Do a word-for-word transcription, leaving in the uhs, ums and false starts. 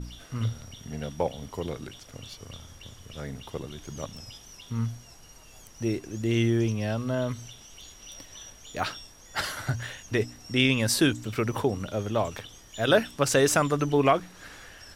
Mm. Mina barn kollar lite på så jag in och kollar lite ibland. Mm. Det, det är ju ingen eh, ja det, det är ju ingen superproduktion överlag. Eller? Vad säger sändande bolag?